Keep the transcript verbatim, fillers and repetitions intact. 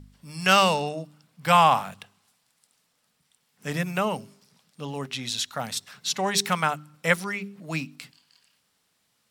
know God. They didn't know the Lord Jesus Christ. Stories come out every week